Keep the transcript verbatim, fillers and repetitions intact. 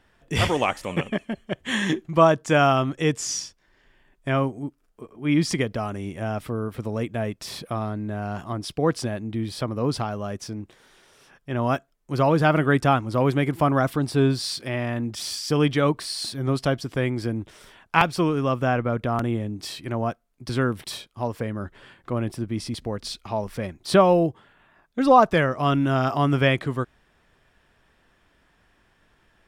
I've relaxed on that. But um, it's, you know, we used to get Donnie uh, for, for the late night on uh, on Sportsnet and do some of those highlights. And you know what? Was always having a great time. Was always making fun references and silly jokes and those types of things. And absolutely love that about Donnie. And you know what? Deserved Hall of Famer going into the B C Sports Hall of Fame. So there's a lot there on uh, on the Vancouver.